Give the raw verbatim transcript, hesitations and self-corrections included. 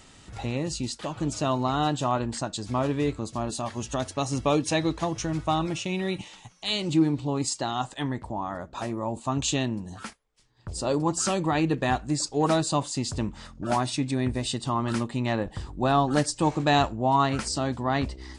Pairs. You stock and sell large items such as motor vehicles, motorcycles, trucks, buses, boats, agriculture and farm machinery, and you employ staff and require a payroll function. So what's so great about this AutoSoft system? Why should you invest your time in looking at it? Well, let's talk about why it's so great.